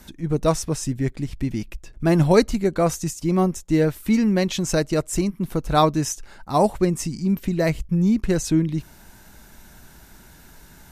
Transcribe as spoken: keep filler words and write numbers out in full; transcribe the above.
über das, was sie wirklich bewegt. Mein heutiger Gast ist jemand, der vielen Menschen seit Jahrzehnten vertraut ist, auch wenn sie ihm vielleicht nie persönlich